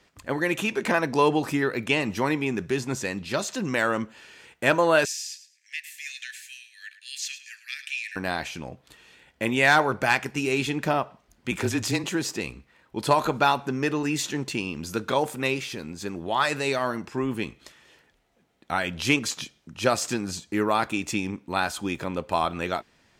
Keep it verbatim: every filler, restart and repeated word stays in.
And we're going to keep it kind of global here. Again, joining me in the business end, Justin Meram, M L S midfielder forward, also Iraqi international. And yeah, we're back at the Asian Cup because it's interesting. We'll talk about the Middle Eastern teams, the Gulf nations, and why they are improving. I jinxed Justin's Iraqi team last week on the pod, and they got